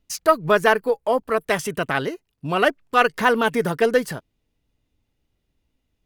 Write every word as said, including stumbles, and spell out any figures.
Stock बजारको अप्रत्याशितताले मलाई पर्खालमाथि धकेल्दैछ।